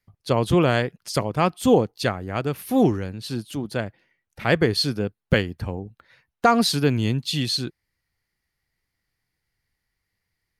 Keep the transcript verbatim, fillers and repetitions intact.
找出来找他做假牙的妇人是住在台北市的北投，当时的年纪是